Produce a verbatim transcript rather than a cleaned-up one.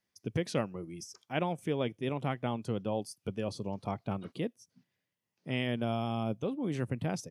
the Pixar movies. I don't feel like they don't talk down to adults, but they also don't talk down to kids. And uh, those movies are fantastic.